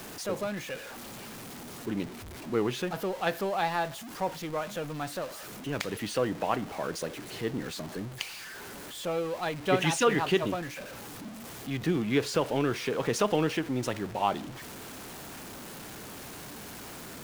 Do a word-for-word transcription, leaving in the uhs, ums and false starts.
self-ownership. What do you mean? Wait, what'd you say? I thought I thought I had property rights over myself. Yeah, but if you sell your body parts, like your kidney or something. So I don't if you sell your have kidney, self-ownership. You do. You have self-ownership. Okay, self-ownership means like your body.